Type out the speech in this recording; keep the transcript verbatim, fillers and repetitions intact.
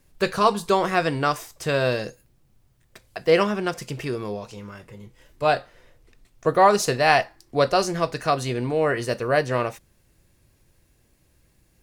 the Cubs don't have enough to... They don't have enough to compete with Milwaukee, in my opinion. But regardless of that, what doesn't help the Cubs even more is that the Reds are on a